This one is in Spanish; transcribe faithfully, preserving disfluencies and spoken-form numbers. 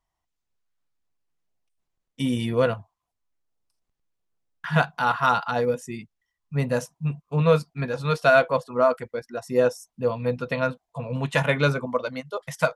Y bueno, ajá, algo así. Mientras uno, mientras uno está acostumbrado a que pues las I As de momento tengan como muchas reglas de comportamiento, esta